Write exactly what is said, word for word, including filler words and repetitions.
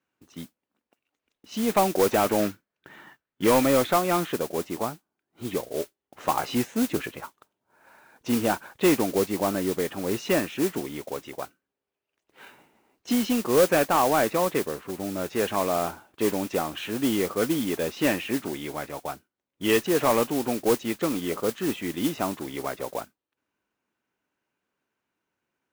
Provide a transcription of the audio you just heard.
机。西方国家中有没有商鞅式的国际观？有，法西斯就是这样。今天啊，这种国际观呢又被称为现实主义国际观。基辛格在《大外交》这本书中呢，介绍了这种讲实力和利益的现实主义外交观，也介绍了注重国际正义和秩序理想主义外交观。